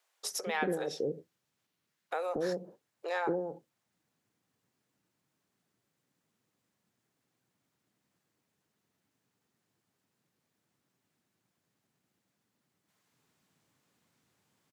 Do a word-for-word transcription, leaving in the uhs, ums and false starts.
wusste mehr als ich. Also, also ja. ja.